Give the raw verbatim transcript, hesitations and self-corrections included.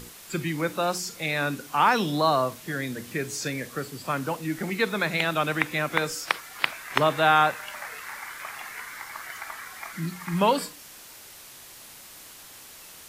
to be with us, and I love hearing the kids sing at Christmas time. Don't you? Can we give them a hand on every campus? Love that. Most